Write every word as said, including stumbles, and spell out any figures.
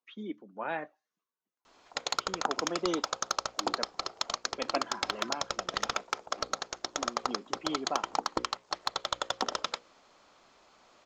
พี่ผมว่าพี่เขาก็ไม่ได้เหมือนกับเป็นปัญหาอะไรมากขนาดนั้นนะครับอยู่ที่พี่หรือเปล่า